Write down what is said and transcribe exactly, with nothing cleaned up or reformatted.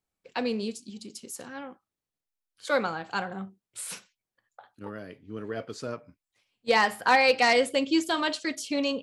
I mean, you you do too. So I don't. Story of my life. I don't know. All right. You want to wrap us up? Yes. All right, guys. Thank you so much for tuning